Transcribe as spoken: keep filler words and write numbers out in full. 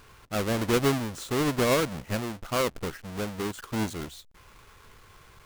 I ran together in the Solar Guard and handled the power portion of those cruisers.